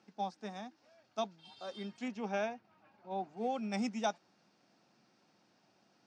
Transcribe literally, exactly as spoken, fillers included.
पहुंचते हैं तब एंट्री जो है वो नहीं दी जाती।